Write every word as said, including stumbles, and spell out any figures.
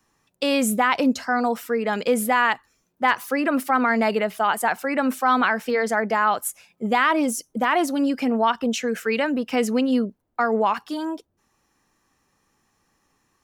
is that internal freedom, is that that freedom from our negative thoughts, that freedom from our fears, our doubts. That is that is when you can walk in true freedom, because when you are walking